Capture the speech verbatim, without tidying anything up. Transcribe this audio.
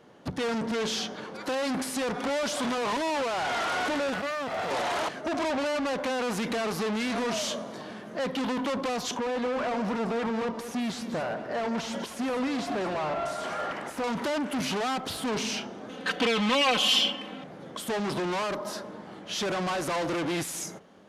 Competentes têm que ser postos na rua pelo voto. O problema, caras e caros amigos, é que o doutor Passos Coelho é um verdadeiro lapsista, é um especialista em lapsos. São tantos lapsos que para nós, que somos do Norte, cheira mais a aldrabice.